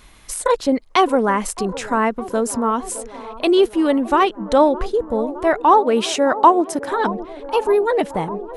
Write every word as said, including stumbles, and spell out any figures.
Such an everlasting tribe of those moths, and if you invite dull people, they're always sure all to come, every one of them.